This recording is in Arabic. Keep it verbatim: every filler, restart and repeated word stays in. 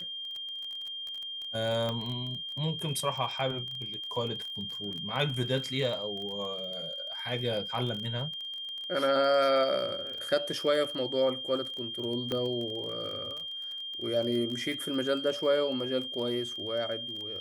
آم، ممكن بصراحة حابب الكواليتي كنترول. معاك فيديوهات ليها أو آه، حاجة أتعلم منها؟ انا خدت شويه في موضوع الكواليتي كنترول ده و... ويعني مشيت في المجال ده شويه، ومجال كويس وواعد